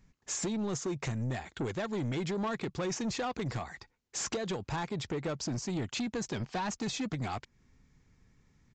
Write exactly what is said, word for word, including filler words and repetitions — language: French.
Seamlessly connect with every major marketplace and shopping cart. Schedule package pickups and see your cheapest and fastest shipping options.